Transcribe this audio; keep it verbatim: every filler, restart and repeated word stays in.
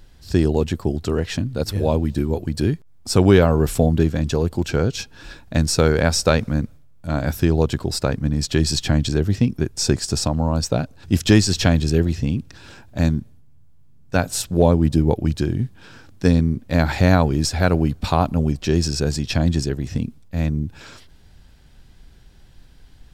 theological direction. That's yeah. why we do what we do. So we are a Reformed evangelical church, and so our statement, uh, our theological statement is Jesus changes everything. That seeks to summarise that. If Jesus changes everything, and that's why we do what we do, then our how is how do we partner with Jesus as he changes everything? And